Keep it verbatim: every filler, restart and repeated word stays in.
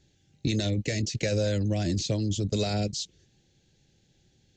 you know, getting together and writing songs with the lads.